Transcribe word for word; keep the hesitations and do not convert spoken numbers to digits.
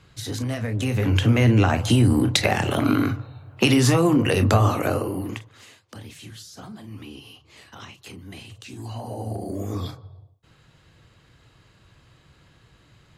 This is never given to men like you, Talon. It is only borrowed. But if you summon me, I can make you whole.